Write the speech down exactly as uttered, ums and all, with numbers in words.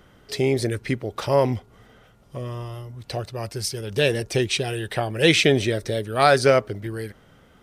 teams, and if people come, uh, we talked about this the other day, that takes you out of your accommodations. You have to have your eyes up and be ready to